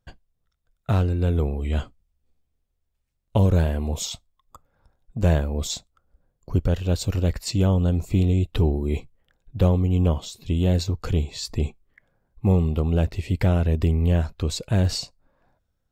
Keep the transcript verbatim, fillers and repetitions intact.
Alleluia. Oremus. Deus, qui per resurrectionem Filii Tui, Domini nostri Iesu Christi, mundum letificare dignatus es,